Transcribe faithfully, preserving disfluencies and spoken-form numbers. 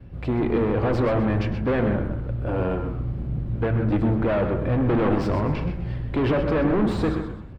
que é razoavelmente bem, uh, bem divulgado em Belo Horizonte, que já tem um